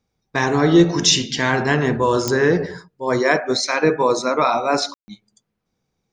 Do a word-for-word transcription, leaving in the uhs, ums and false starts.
برای کوچیک کردن بازه باید دو سر بازه رو عوض کنی.